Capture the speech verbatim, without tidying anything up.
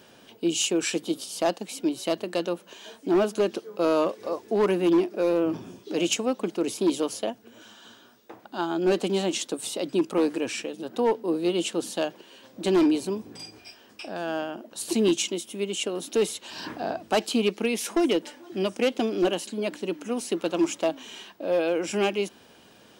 еще шестидесятых, семидесятых годов. На мой взгляд, уровень речевой культуры снизился. Но это не значит, что одни проигрыши. Зато увеличился динамизм, сценичность увеличилась. То есть потери происходят, но при этом наросли некоторые плюсы, потому что журналист